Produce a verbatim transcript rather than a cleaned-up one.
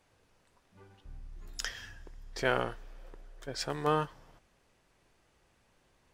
Tja, was haben wir?